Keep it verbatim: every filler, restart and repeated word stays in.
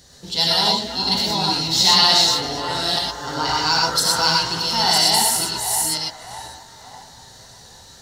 In general, even if you want to use shadow or a light out or something, because